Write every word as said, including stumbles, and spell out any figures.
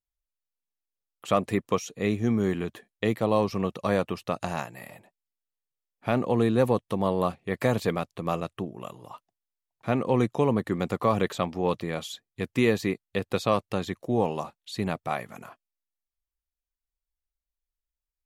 Xanthippos ei hymyillyt eikä lausunut ajatusta ääneen. Hän oli levottomalla ja kärsimättömällä tuulella. Hän oli kolmekymmentäkahdeksanvuotias ja tiesi, että saattaisi kuolla sinä päivänä.